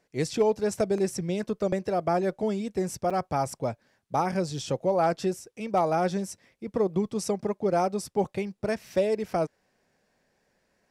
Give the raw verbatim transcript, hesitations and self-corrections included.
Este outro estabelecimento também trabalha com itens para a Páscoa. Barras de chocolates, embalagens e produtos são procurados por quem prefere fazer